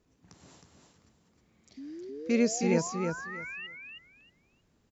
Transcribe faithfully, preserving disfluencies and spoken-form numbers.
пересвет